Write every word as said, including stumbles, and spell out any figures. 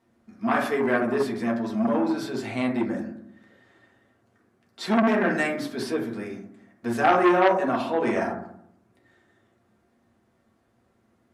My favorite out of this example is Moses' handyman. Two men are named specifically, Bezalel and Aholiab.